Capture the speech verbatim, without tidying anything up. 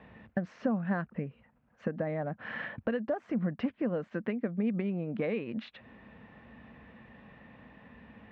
"I'm so happy," said Diana, "but it does seem ridiculous to think of me being engaged."